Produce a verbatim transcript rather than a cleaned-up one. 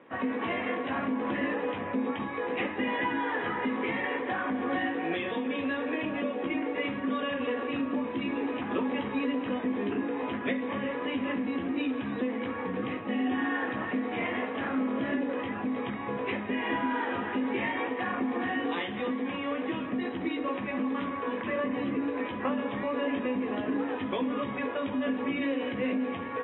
Me domina bello, siente ignorarle es imposible. Lo que quieres hacer me parece irresistible. ¿Qué será lo que quieres hacer? ¿Qué será lo que quieres hacer? Ay, Dios mío, yo te pido que más tú te halles para poder pelear con los que están de pie.